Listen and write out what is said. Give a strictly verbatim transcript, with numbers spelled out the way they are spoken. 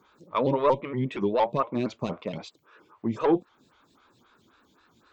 I want to welcome you to the Wapak Nats podcast. We hope